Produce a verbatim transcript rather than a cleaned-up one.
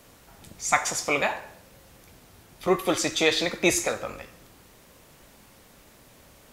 సక్సెస్ఫుల్గా ఫ్రూట్ఫుల్ సిచ్యుయేషన్కి తీసుకెళ్తుంది.